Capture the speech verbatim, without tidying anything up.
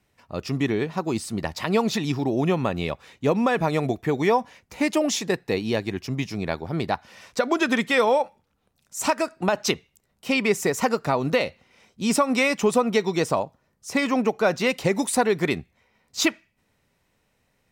어, 준비를 하고 있습니다. 장영실 이후로 오 년 만이에요. 연말 방영 목표고요. 태종시대 때 이야기를 준비 중이라고 합니다. 자, 문제 드릴게요. 사극 맛집, 케이비에스의 사극 가운데 이성계의 조선개국에서 세종조까지의 개국사를 그린 십